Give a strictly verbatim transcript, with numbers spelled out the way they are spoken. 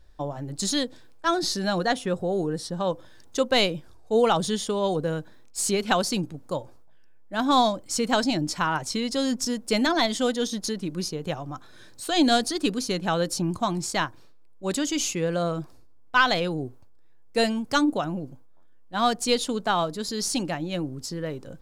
好玩的。只是当时呢，我在学火舞的时候就被火舞老师说我的协调性不够，然后协调性很差啦，其实就是肢简单来说就是肢体不协调嘛。所以呢，肢体不协调的情况下，我就去学了芭蕾舞跟钢管舞，然后接触到就是性感艳舞之类的。